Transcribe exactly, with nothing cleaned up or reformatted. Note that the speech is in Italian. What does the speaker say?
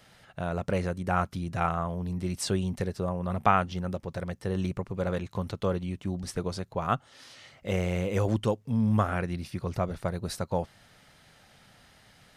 eh, la presa di dati da un indirizzo internet, da una pagina da poter mettere lì proprio per avere il contatore di YouTube, queste cose qua, e, e ho avuto un mare di difficoltà per fare questa cosa.